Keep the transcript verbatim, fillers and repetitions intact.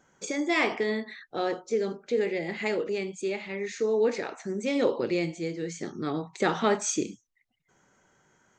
现在跟呃这个这个人还有链接，还是说我只要曾经有过链接就行呢？我比较好奇。